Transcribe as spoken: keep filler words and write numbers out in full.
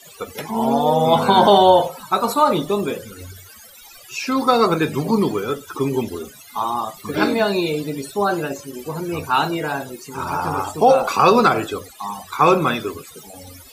어, 아까 소환이 있던데. 슈가가 근데 누구누구예요? 근건 뭐예요? 아, 그 한 명이 이름이 수환이라는 친구고, 한 명이 가은이라는 친구가 같은 거 슈가. 어, 가은 알죠? 아. 가은 많이 들어봤어요. 어.